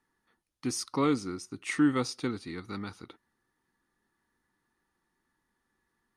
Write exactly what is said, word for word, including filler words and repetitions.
discloses the true versatility of their method.